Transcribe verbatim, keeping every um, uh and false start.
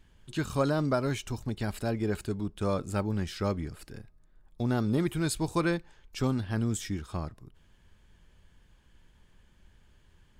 که خالم براش تخم کفتر گرفته بود تا زبونش را بیفته. اونم نمیتونست بخوره چون هنوز شیرخوار بود.